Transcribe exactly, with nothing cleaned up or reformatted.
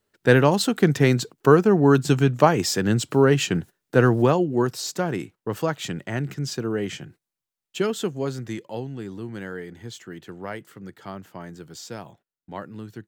that it also contains further words of advice and inspiration that are well worth study, reflection, and consideration. Joseph wasn't the only luminary in history to write from the confines of a cell. Martin Luther